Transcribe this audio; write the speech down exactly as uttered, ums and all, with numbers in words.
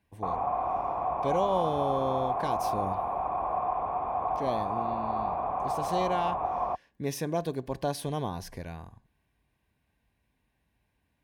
fuori. Però, cazzo, cioè, um, questa sera mi è sembrato che portasse una maschera.